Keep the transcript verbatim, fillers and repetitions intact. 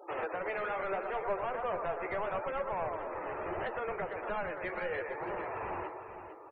Se termina una relación con Marcos, así que bueno, pero como, esto nunca se sabe, siempre